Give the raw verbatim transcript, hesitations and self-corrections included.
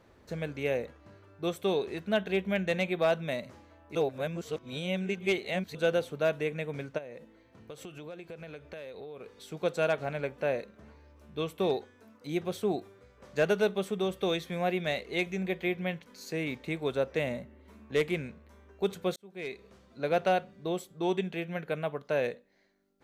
M L दिया है। दोस्तों इतना ट्रीटमेंट देने के बाद में तो में ज़्यादा सुधार देखने को मिलता है। पशु जुगाली करने लगता है और सूखा चारा खाने लगता है। दोस्तों ये पशु ज़्यादातर पशु दोस्तों इस बीमारी में एक दिन के ट्रीटमेंट से ही ठीक हो जाते हैं, लेकिन कुछ पशु के लगातार दो दो दिन ट्रीटमेंट करना पड़ता है।